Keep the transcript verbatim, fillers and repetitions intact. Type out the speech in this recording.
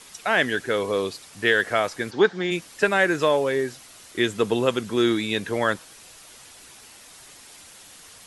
I am your co-host, Derek Hoskins. With me tonight, as always, is the beloved glue, Ian Torrance.